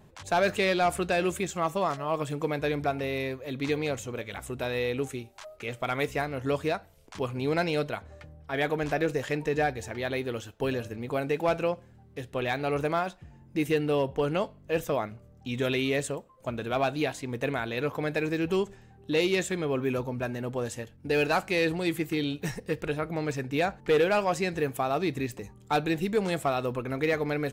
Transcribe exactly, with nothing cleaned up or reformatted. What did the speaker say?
¿Sabes que la fruta de Luffy es una Zoan, no? Algo así, un comentario en plan de el vídeo mío sobre que la fruta de Luffy, que es paramecia, no es logia. Pues ni una ni otra. Había comentarios de gente ya que se había leído los spoilers del Mi cuarenta y cuatro, spoileando a los demás, diciendo, pues no, es Zoan. Y yo leí eso, cuando llevaba días sin meterme a leer los comentarios de YouTube, leí eso y me volví loco en plan de no puede ser. De verdad que es muy difícil expresar cómo me sentía, pero era algo así entre enfadado y triste. Al principio muy enfadado porque no quería comerme